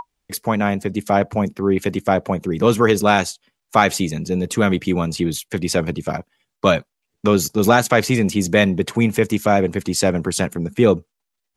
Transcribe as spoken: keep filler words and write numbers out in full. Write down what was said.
point nine, fifty-five point three, fifty-five point three. Those were his last five seasons. In the two M V P ones, he was fifty-seven, fifty-five. But those those last five seasons, he's been between fifty-five and fifty-seven percent from the field.